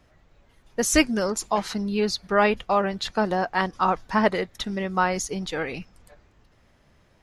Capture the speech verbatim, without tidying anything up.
The signals often use bright orange color and are padded to minimize injury.